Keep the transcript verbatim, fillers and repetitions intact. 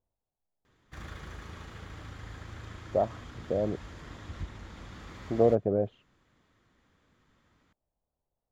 صح جامد. دورك يا باشا.